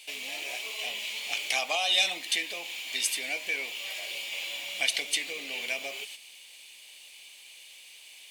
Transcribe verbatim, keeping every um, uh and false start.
Acabaya non cento questiona, pero mas tok cento lograba.